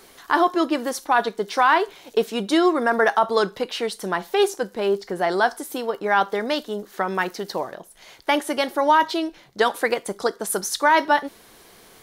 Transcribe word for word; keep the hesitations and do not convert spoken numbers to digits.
I hope you'll give this project a try. If you do, remember to upload pictures to my Facebook page because I love to see what you're out there making from my tutorials. Thanks again for watching. Don't forget to click the subscribe button.